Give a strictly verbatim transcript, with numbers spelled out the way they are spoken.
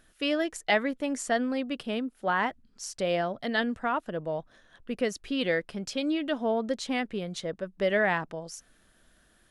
Felix, everything suddenly became flat, stale, and unprofitable because Peter continued to hold the championship of bitter apples.